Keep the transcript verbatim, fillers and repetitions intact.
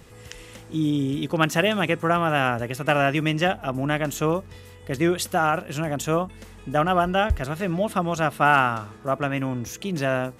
I, i començarem aquest programa d'aquesta tarda de diumenge amb una cançó que es diu Star. És una cançó d'una banda que es va fer molt famosa fa probablement uns quinze